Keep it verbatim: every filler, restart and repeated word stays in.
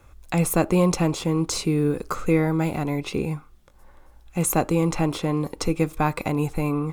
I set the intention to clear my energy. I set the intention to give back anything